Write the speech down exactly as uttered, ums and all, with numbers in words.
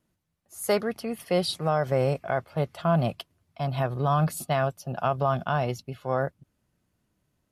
Saber-tooth fish larvae are planktonic and have long snouts and oblong eyes before